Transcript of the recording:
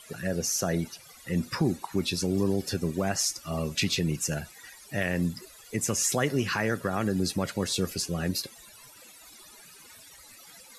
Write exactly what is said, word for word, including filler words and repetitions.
I have a site in Puc, which is a little to the west of Chichen Itza. And it's a slightly higher ground and there's much more surface limestone.